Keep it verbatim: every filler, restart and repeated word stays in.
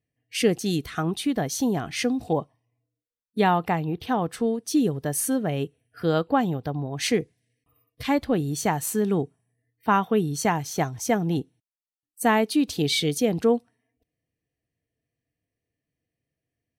设计堂区的信仰生活，要敢于跳出既有的思维和惯有的模式，开拓一下思路，发挥一下想象力，在具体实践中